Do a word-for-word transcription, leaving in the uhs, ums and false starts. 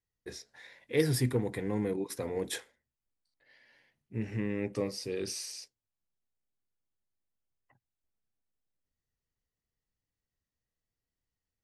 Es- Eso sí como que no me gusta mucho. Ujú, entonces,